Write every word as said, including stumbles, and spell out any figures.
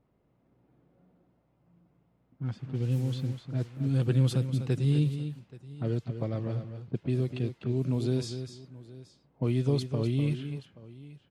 Así que venimos, a, venimos ante ti a ver tu palabra. Te pido que tú nos des oídos para oír,